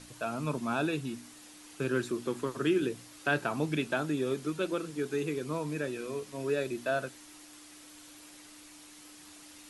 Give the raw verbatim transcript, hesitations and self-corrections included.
estaban normales, y pero el susto fue horrible. O sea, estábamos gritando y yo, ¿tú te acuerdas que yo te dije que no, mira, yo no voy a gritar?